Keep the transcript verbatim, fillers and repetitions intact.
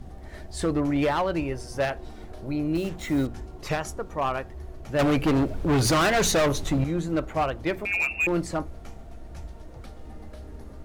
So the reality is that we need to test the product, then we can resign ourselves to using the product differently, doing something